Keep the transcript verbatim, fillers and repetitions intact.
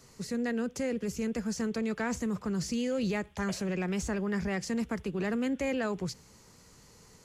De anoche del presidente José Antonio Kast hemos conocido y ya están sobre la mesa algunas reacciones, particularmente la oposición.